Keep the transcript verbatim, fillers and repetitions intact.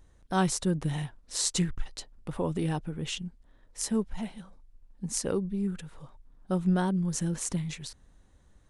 I stood there, stupid, before the apparition, so pale and so beautiful, of Mademoiselle Stangerson.